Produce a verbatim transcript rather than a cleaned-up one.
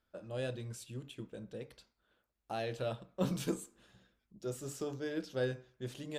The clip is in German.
neuerdings YouTube entdeckt. Alter, und das, das ist so wild, weil wir fliegen